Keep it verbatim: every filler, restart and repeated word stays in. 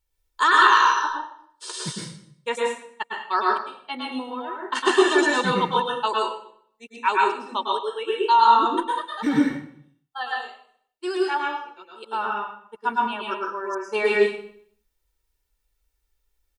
ah, guess it's not market anymore. There's no public out, out publicly. Um, but it was the, um, the company I worked for was very